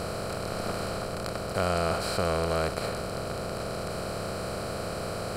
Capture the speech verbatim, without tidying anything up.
Uh, so like